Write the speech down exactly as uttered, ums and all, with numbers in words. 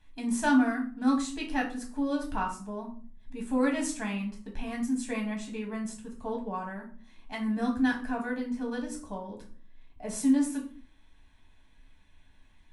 In summer, milk should be kept as cool as possible. Before it is strained, the pans and strainer should be rinsed with cold water, and the milk not covered until it is cold. As soon as the